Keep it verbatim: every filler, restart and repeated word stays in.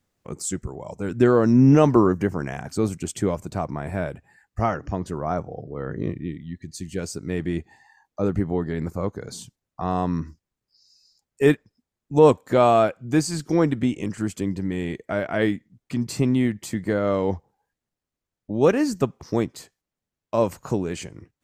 super well. There there are a number of different acts. Those are just two off the top of my head prior to Punk's arrival, where you, you could suggest that maybe other people were getting the focus. Um, it look, uh, this is going to be interesting to me. I, I continue to go, what is the point of Collision?